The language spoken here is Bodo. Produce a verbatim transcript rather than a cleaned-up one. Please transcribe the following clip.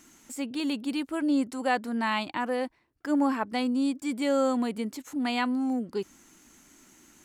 माखासे गेलेगिरिफोरनि दुगादुनाय आरो गोमोहाबनायनि दिदोमै दिन्थिफुंनाया मुगैथाव!